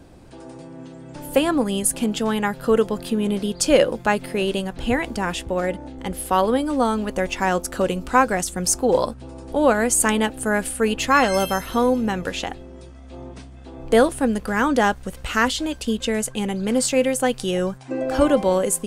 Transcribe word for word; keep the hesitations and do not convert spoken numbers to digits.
Families can join our Codable community too by creating a parent dashboard and following along with their child's coding progress from school, or sign up for a free trial of our home membership. Built from the ground up with passionate teachers and administrators like you, Codable is the